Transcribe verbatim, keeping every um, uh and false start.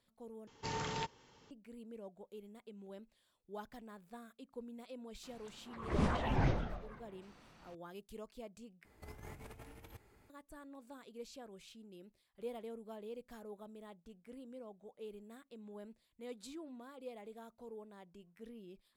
korwo ngiri mirongo iri na imwe wakana thaa ikumi na imwe cia rucini urugari wa gikiro kia dig gatano thaa igiri cia rucini riera ria urugari rikarugamira digrii mirongo iri na imwe nayo juma riera rigakorwo na digrii